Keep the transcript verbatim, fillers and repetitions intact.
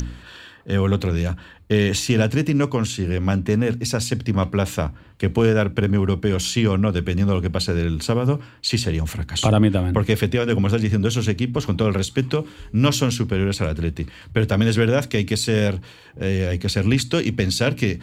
eh, o el otro día. Eh, si el Atleti no consigue mantener esa séptima plaza que puede dar premio europeo sí o no, dependiendo de lo que pase del sábado, sí sería un fracaso. Para mí también. Porque efectivamente, como estás diciendo, esos equipos, con todo el respeto, no son superiores al Atleti. Pero también es verdad que hay que ser, eh, hay que ser listo y pensar que